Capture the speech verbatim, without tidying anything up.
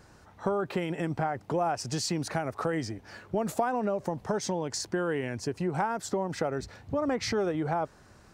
hurricane impact glass. It just seems kind of crazy. One final note from personal experience, if you have storm shutters, you want to make sure that you have